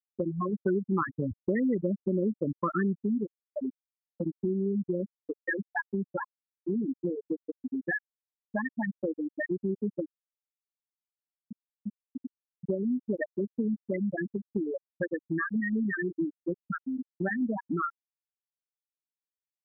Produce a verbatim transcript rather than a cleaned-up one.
from Whole Foods Market. They're your destination for unseated space, continuing gifts with no stocking flat. We enjoy this dessert. Flat price savings seventeen percent. Games with a fifteen spin bunch of tools for just nine ninety-nine each this time. Round up Mom.